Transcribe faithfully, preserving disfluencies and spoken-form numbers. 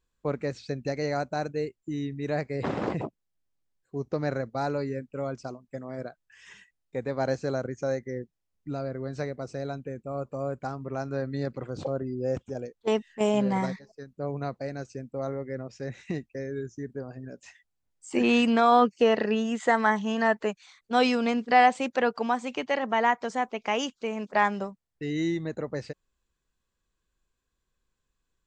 porque sentía que llegaba tarde y mira que justo me resbalo y entro al salón que no era. ¿Qué te parece la risa de que la vergüenza que pasé delante de todos, todos estaban burlando de mí, el profesor y bestia, le- Qué de verdad pena. que siento una pena, siento algo que no sé qué decirte, imagínate. Sí, no, qué risa, imagínate. No, y uno entrar así, pero ¿cómo así que te resbalaste? O sea, te caíste entrando. Sí, me tropecé